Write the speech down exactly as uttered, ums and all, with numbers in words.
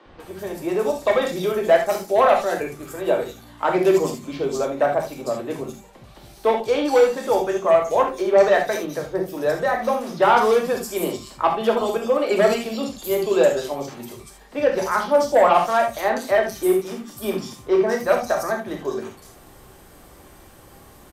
ডেসক্রিপশনে দিয়ে দেবো, তবে ভিডিওটি দেখার পর আপনারা ডেসক্রিপশনে যাবেন। আগে দেখুন বিষয়গুলো আমি দেখাচ্ছি কিভাবে। দেখুন, তো এই ওয়েবসাইটে ওপেন করার পর এইভাবে একটা ইন্টারফেস চলে আসবে, একদম যা রয়েছে স্ক্রিনে আপনি যখন ওপেন করবেন এইভাবেই কিন্তু স্ক্রিনে চলে আসবে সমস্ত কিছু। ঠিক আছে, আসার পর আপনারা N S A T scheme এখানে জাস্ট আপনারা ক্লিক করবেন।